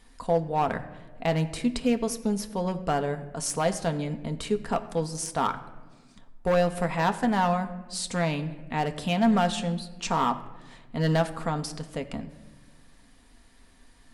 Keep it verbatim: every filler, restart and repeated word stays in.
Cold water. Adding two tablespoons full of butter, a sliced onion, and two cupfuls of stock. Boil for half an hour, strain, add a can of mushrooms, chopped, and enough crumbs to thicken.